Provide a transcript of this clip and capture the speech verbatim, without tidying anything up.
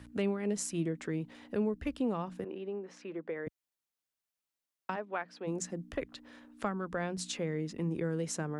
They were in a cedar tree and were picking off and eating the cedar berries. Five waxwings had picked Farmer Brown's cherries in the early summer.